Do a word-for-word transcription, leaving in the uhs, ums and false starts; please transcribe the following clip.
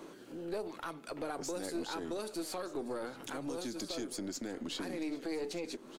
I, but I busted, I busted circle, bro. How much is the chips in the snack machine? I didn't even pay attention.